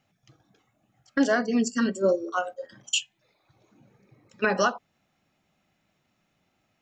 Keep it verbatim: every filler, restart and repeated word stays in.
Turns out demons kind of do a lot of damage. Am I blocked?